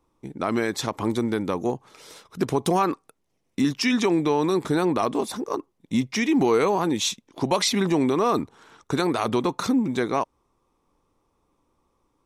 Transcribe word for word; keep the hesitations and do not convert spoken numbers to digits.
남의 차 방전된다고. 근데 보통 한 일주일 정도는 그냥 놔도 상관, 일주일이 뭐예요? 한 구 박 십 일 정도는 그냥 놔둬도 큰 문제가